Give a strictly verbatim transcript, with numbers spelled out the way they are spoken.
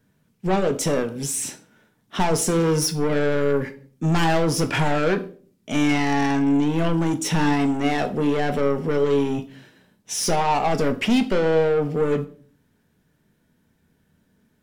relatives. Houses were miles apart, and the only time that we ever really saw other people would